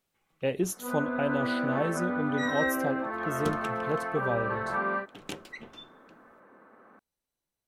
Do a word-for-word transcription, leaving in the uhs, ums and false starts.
Er ist von einer Schneise um den Ortsteil abgesehen komplett bewaldet.